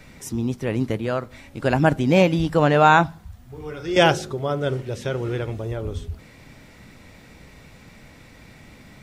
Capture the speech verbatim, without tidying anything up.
Ministro del Interior, Nicolás Martinelli, ¿cómo le va? Muy buenos días, ¿cómo andan? Un placer volver a acompañarlos.